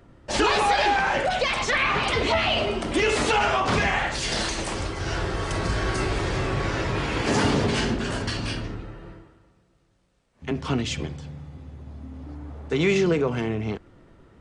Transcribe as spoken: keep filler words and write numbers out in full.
Listen! Get trapped in pain! You son of a bitch! And punishment. They usually go hand in hand.